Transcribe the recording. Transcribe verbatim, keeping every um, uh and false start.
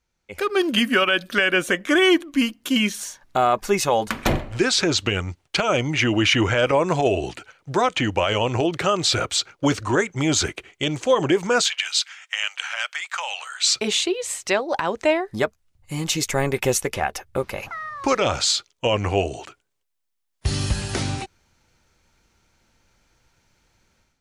Come and give your Aunt Gladys a great big kiss. Uh, please hold. This has been Times You Wish You Had on Hold, brought to you by On Hold Concepts, with great music, informative messages, and happy callers. Is she still out there? Yep, and she's trying to kiss the cat. Okay. Put us on hold.